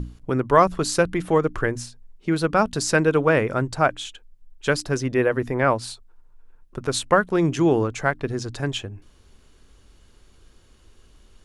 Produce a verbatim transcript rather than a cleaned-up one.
When the broth was set before the prince, he was about to send it away untouched, just as he did everything else. But the sparkling jewel attracted his attention.